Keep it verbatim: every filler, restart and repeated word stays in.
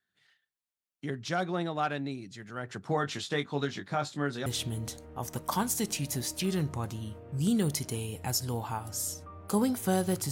You're juggling a lot of needs, your direct reports, your stakeholders, your customers. Of the constitutive student body we know today as Law House. Going further to